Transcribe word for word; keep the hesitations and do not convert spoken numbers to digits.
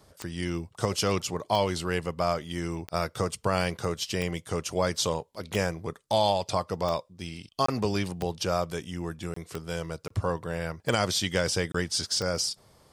for you. Coach Oates would always rave about you. Uh, Coach Brian, Coach Jamie, Coach Weitzel, again, would all talk about the unbelievable job that you were doing for them at the program. And obviously you guys had great success